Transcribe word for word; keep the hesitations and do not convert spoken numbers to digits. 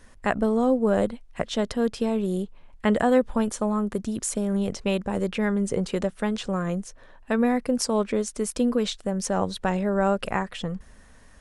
at Belleau Wood, at Château-Thierry, and other points along the deep salient made by the Germans into the French lines, American soldiers distinguished themselves by heroic action.